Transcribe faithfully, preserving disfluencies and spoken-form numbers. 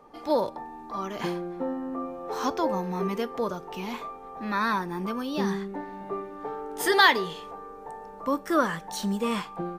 ぽ、あれ、鳩が豆鉄砲だっけ？まあなんでもいいや。つまり僕は君で